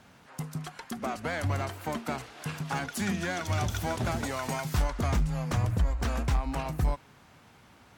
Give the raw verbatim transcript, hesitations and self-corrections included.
Babe, motherfucker. Auntie, yeah, motherfucker. You're a motherfucker. I'm a fucker.